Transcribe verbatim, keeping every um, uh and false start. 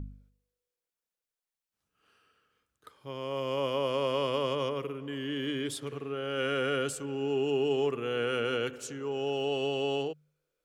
Carnis resurrectio